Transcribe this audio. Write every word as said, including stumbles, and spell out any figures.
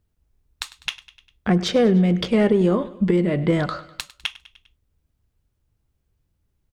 Acel med ki aryo bedo adek.